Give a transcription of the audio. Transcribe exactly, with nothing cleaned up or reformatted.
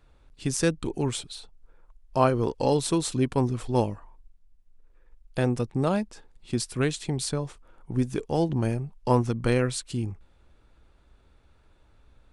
He said to Ursus, "I will also sleep on the floor." And that night he stretched himself with the old man on the bear skin.